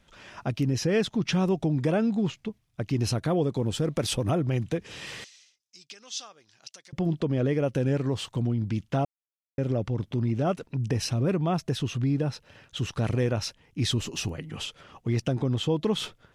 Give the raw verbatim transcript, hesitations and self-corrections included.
a quienes he escuchado con gran gusto, a quienes acabo de conocer personalmente, y que no saben hasta qué punto me alegra tenerlos como invitados, tener la oportunidad de saber más de sus vidas, sus carreras y sus sueños. Hoy están con nosotros